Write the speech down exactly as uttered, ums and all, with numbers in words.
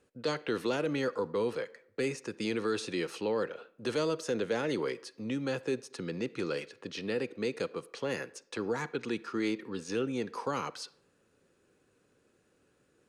Doctor Vladimir Orbovic, based at the University of Florida, develops and evaluates new methods to manipulate the genetic makeup of plants to rapidly create resilient crops